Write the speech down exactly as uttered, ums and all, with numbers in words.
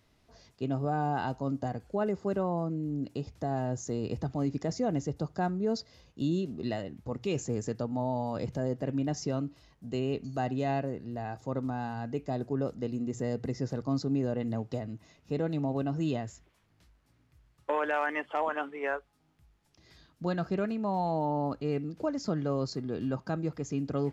que nos va a contar cuáles fueron estas, eh, estas modificaciones, estos cambios y la, por qué se, se tomó esta determinación de variar la forma de cálculo del índice de precios al consumidor en Neuquén. Jerónimo, buenos días. Hola Vanessa, buenos días. Bueno, Jerónimo, eh, ¿cuáles son los, los cambios que se introdujeron